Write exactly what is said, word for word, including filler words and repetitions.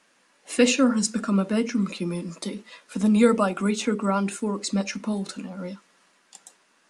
Fisher has become a bedroom community for the nearby Greater Grand Forks metropolitan area.